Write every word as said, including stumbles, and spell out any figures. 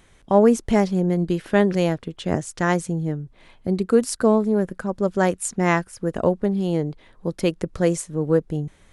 Always pet him and be friendly after chastising him, and a good scolding with a couple of light smacks with open hand will take the place of a whipping.